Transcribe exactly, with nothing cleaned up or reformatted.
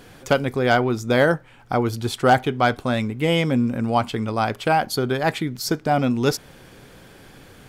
Technically, I was there. I was distracted by playing the game and, and watching the live chat. So to actually sit down and listen